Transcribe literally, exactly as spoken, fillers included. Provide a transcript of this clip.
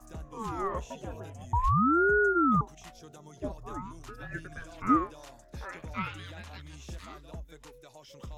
شدم و یادم موند و این یادم داد که واقعیت همیشه خلاف گفته هاشون